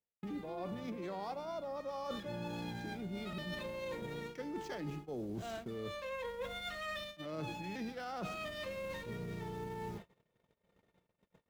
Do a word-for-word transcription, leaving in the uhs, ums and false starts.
Can you change both? Uh, uh, yes.